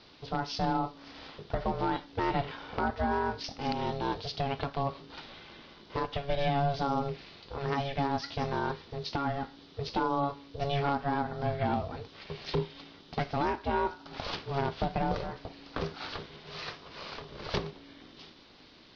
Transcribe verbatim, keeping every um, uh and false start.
more so purple matted hard drives, and uh, just doing a couple how-to videos on on how you guys can uh, install your, install the new hard drive and remove your old one. Take the laptop, we're going to flip it over.